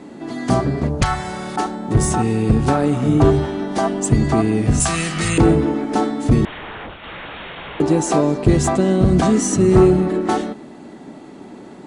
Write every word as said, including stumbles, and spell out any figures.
Você vai rir sem perceber. Felicidade é só questão de ser.